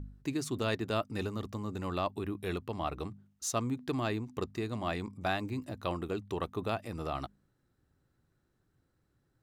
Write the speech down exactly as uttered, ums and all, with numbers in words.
സാമ്പത്തിക സുതാര്യത നിലനിർത്തുന്നതിനുള്ള ഒരു എളുപ്പമാർഗ്ഗം സംയുക്തമായും പ്രത്യേകമായും ബാങ്കിംഗ് അക്കൗണ്ടുകൾ തുറക്കുക എന്നതാണ്.